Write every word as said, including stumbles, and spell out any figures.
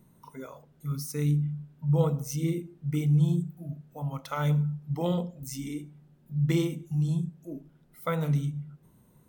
You say, bon Dieu béni ou. One more time. Bon Dieu béni ou. Finally,